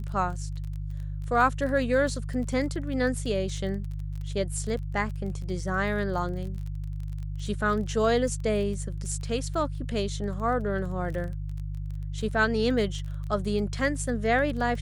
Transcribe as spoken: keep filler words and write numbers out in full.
past, for after her years of contented renunciation, she had slipped back into desire and longing. She found joyless days of distasteful occupation harder and harder. She found the image of the intense and varied life